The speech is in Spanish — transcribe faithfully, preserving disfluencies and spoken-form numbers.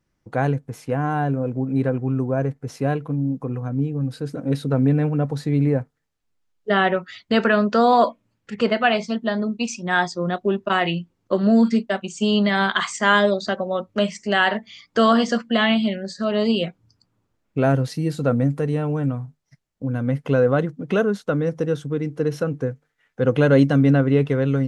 local especial o algún, ir a algún lugar especial con, con los amigos, no sé, eso eso también es una posibilidad. Claro, de pronto, ¿qué te parece el plan de un piscinazo, una pool party? O música, piscina, asado, o sea, como mezclar todos esos planes en un solo día. Claro, sí, eso también estaría bueno. Una mezcla de varios. Claro, eso también estaría súper interesante. Pero claro, ahí también habría que verlo